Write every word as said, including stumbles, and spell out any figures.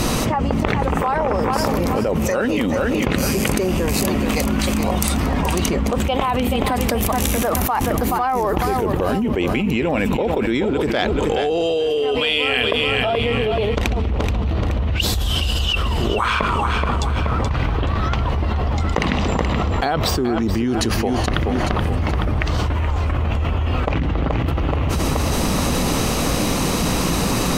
Have you had a fireworks? They'll burn you, burn you. It's dangerous. We can get chicken over here. Let's get Happy Feet touch the, the, the fireworks. They could burn you, baby. You don't want any cocoa, do you? Look at that. Oh, man. Oh, you're going to get it. Wow. Absolutely beautiful.